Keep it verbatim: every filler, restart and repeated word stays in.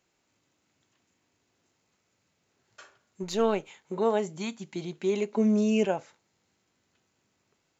джой голос дети перепели кумиров